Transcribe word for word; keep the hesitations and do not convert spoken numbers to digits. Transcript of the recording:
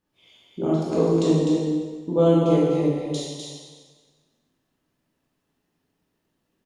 Not content, Birkenhead.